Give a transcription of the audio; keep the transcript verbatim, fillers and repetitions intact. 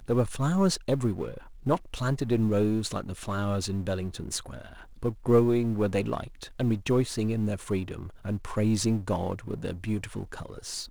There were flowers everywhere, not planted in rows like the flowers in Bellington Square, but growing where they liked, and rejoicing in their freedom, and praising God with their beautiful colours.